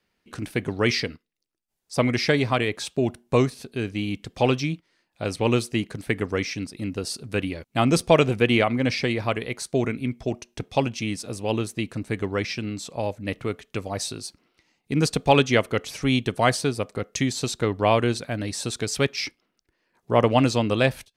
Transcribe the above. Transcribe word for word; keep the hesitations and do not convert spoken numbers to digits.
configuration. So I'm going to show you how to export both the topology as well as the configurations in this video. Now in this part of the video, I'm going to show you how to export and import topologies as well as the configurations of network devices. In this topology, I've got three devices. I've got two Cisco routers and a Cisco switch. Router one is on the left,